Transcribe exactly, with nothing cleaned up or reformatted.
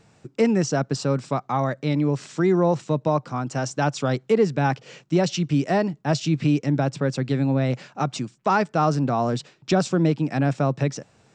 In this episode for our annual free roll football contest. That's right, it is back. The S G P N, S G P, and BetSports are giving away up to five thousand dollars just for making N F L picks